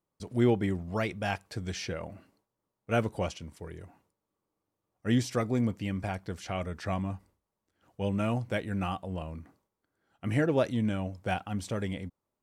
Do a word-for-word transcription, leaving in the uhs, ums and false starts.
We will be right back to the show. But I have a question for you. Are you struggling with the impact of childhood trauma? Well, know that you're not alone. I'm here to let you know that I'm starting a